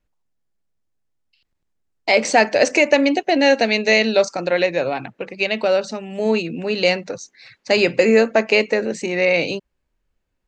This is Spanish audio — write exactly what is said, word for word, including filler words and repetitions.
Exacto, es que también depende también de los controles de aduana, porque aquí en Ecuador son muy, muy lentos. O sea, yo he pedido paquetes así de